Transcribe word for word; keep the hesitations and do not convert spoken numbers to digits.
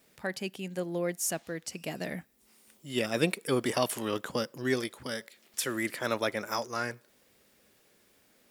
partaking the Lord's Supper together. Yeah, I think it would be helpful real quick, really quick to read kind of like an outline